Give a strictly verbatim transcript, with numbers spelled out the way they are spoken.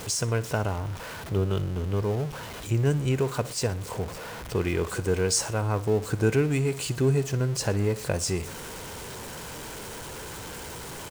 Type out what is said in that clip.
말씀을 따라 눈은 눈으로 이는 이로 갚지 않고 도리어 그들을 사랑하고 그들을 위해 기도해 주는 자리에까지